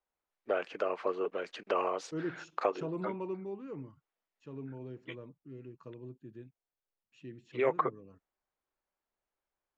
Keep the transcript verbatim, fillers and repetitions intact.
Belki daha fazla, belki daha az Öyle ç çalınma kalıyor. malınma oluyor mu? Çalınma olayı falan, öyle kalabalık dedin. Bir şeyimiz çalınır mı Yok. oralar?